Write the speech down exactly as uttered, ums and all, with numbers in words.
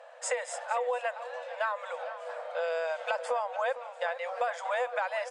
سيس اولا نعملوا بلاتفورم ويب يعني باج ويب على